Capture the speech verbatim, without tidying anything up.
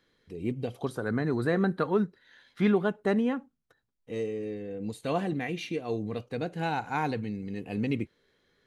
يبدأ في كورس ألماني. وزي ما انت قلت، في لغات تانية آه، مستواها المعيشي او مرتباتها اعلى من من الالماني